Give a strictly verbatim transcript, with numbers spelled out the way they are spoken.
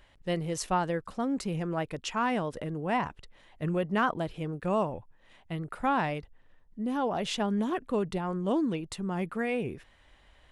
Then his father clung to him like a child and wept, and would not let him go, and cried, "Now I shall not go down lonely to my grave."